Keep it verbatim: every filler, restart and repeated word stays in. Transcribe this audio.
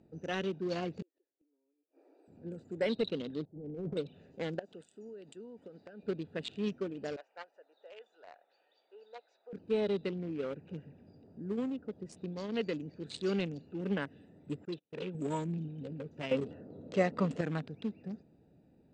incontrare due altri testimoni. Lo studente che nell'ultimo mese è andato su e giù con tanto di fascicoli dalla stanza di Tesla e l'ex portiere del New Yorker, l'unico testimone dell'incursione notturna di quei tre uomini nell'hotel. Che ha confermato tutto?